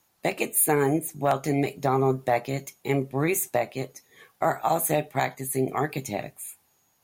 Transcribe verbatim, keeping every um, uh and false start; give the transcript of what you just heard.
Beckett's sons, Welton MacDonald Beckett and Bruce Beckett, are also practicing architects.